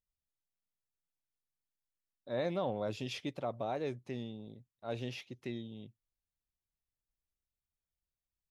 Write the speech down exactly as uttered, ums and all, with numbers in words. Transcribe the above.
É, não, a gente que trabalha tem. A gente que tem.